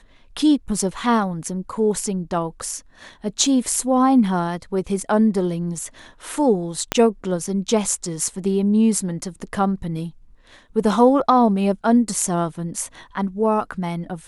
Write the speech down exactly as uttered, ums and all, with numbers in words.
keepers of hounds and coursing dogs, a chief swineherd with his underlings, fools, jugglers and jesters for the amusement of the company, with a whole army of underservants and workmen of